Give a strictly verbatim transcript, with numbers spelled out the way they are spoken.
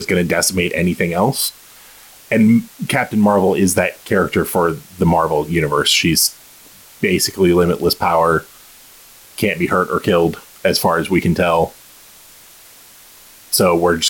going to decimate anything else. And Captain Marvel is that character for the Marvel universe. She's basically limitless power, can't be hurt or killed as far as we can tell. So we're just